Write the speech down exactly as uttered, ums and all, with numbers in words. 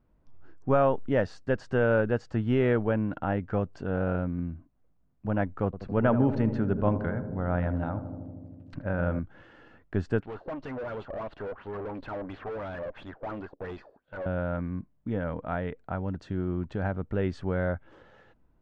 Well, yes, that's the that's the year when I got um, when I got when I moved into the bunker where I am now. Um, because that was something that I was after for a long time before I actually found this place. Um, you know, I I wanted to to have a place where